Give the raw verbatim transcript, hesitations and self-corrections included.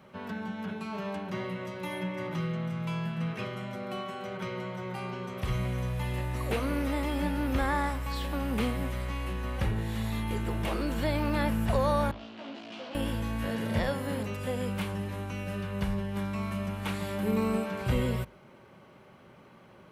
One million miles from you, you're the one thing I thought but every day you repeat.